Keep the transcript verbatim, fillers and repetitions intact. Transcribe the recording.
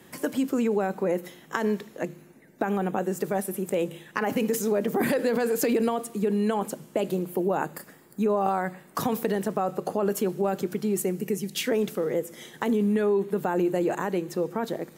the people you work with, and uh, bang on about this diversity thing, and I think this is where diversity, so you're not, you're not begging for work. You are confident about the quality of work you're producing because you've trained for it and you know the value that you're adding to a project.